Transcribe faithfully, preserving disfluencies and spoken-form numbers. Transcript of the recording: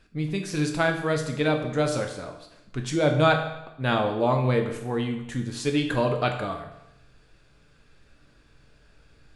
Methinks it is time for us to get up and dress ourselves, but you have not now a long way before you to the city called Utgard.